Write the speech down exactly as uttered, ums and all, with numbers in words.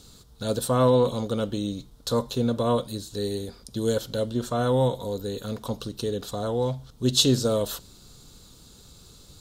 Now the firewall I'm going to be talking about is the U F W firewall, or the uncomplicated firewall, which is of